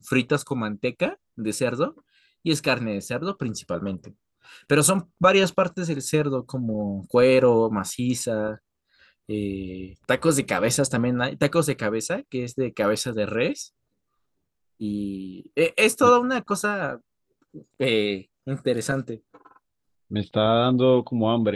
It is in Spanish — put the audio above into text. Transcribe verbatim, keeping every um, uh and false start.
fritas con manteca de cerdo y es carne de cerdo principalmente. Pero son varias partes del cerdo como cuero, maciza, eh, tacos de cabezas también hay, tacos de cabeza, que es de cabeza de res. Y eh, es toda una cosa eh, interesante. Me está dando como hambre.